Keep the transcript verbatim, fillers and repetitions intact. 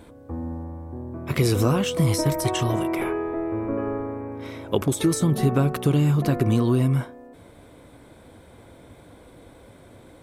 Aké zvláštne je srdce človeka. Opustil som teba, ktorého tak milujem,